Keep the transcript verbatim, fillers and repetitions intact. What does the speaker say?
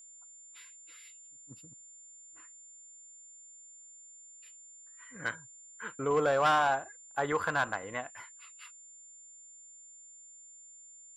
รู้เลยว่าอายุขนาดไหนเนี่ย